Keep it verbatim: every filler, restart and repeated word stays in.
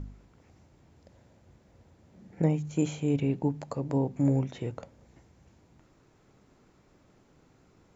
найти серии губка боб мультик